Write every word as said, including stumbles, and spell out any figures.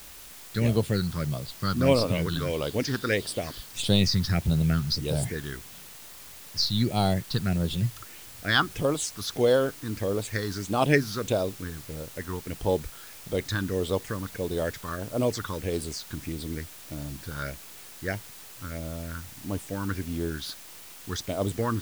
Don't yeah. want to go further than five miles. Five no, miles no, no, no, no. Like once you hit the lake, stop. Strange things happen in the mountains up yes, there. Yes, they do. So you are Tipman originally? I am. Thurles, the square in Thurles, Hayes. Not Hayes' Hotel. We have, uh, I grew up in a pub about ten doors up from it called the Arch Bar, and also called Hayes, confusingly. And uh, yeah, uh, my formative years were spent. I was born